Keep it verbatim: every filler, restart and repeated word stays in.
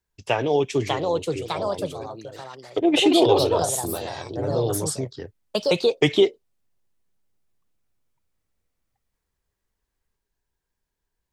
Bir tane o çocuğu. Bir tane o çocuğu. Bir tane o çocuğu bakıyor falan böyle. Böyle bir şey de olabilir aslında yani. Neden olmasın ki? Peki, peki, peki